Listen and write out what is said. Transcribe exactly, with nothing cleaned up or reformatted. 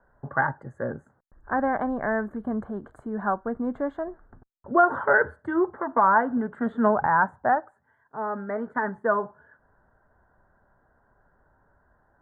practices. Are there any herbs we can take to help with nutrition? Well, herbs do provide nutritional aspects. Um, many times they'll